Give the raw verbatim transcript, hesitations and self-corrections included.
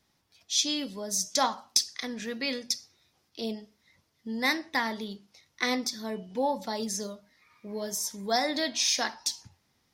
She was docked and rebuilt in Naantali and her bow visor was welded shut.